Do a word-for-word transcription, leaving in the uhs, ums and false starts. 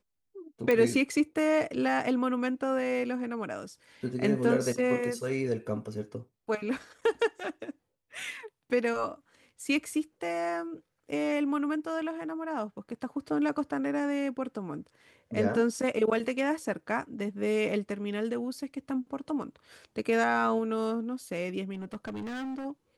Pero sí existe la, el monumento de los enamorados. Tú te quieres burlar de mí porque Entonces, soy del campo, ¿cierto? pueblo. Pero sí existe mm, el monumento de los enamorados, pues que está justo en la costanera de Puerto Montt. ¿Ya? Entonces, igual te queda cerca, desde el terminal de buses que está en Puerto Montt. Te queda unos, no sé, diez minutos caminando.